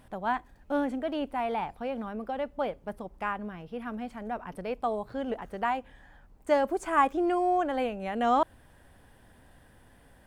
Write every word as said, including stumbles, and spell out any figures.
แต่ว่าเออฉันก็ดีใจแหละเพราะอย่างน้อยมันก็ได้เปิดประสบการณ์ใหม่ที่ทำให้ฉันแบบอาจจะได้โตขึ้นหรืออาจจะได้เจอผู้ชายที่นู่นอะไรอย่างเงี้ยเนอะ